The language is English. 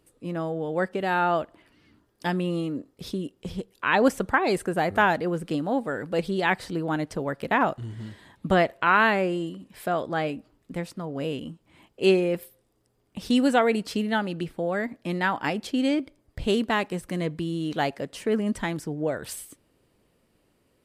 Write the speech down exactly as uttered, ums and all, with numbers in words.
you know, we'll work it out. I mean, he, he I was surprised because I right. thought it was game over, but he actually wanted to work it out. Mm-hmm. But I felt like there's no way. If he was already cheating on me before and now I cheated, payback is going to be like a trillion times worse.